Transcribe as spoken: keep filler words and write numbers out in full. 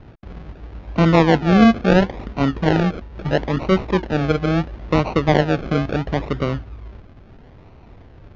And there were dreams, hopes, and plans that insisted on living where survival seemed impossible.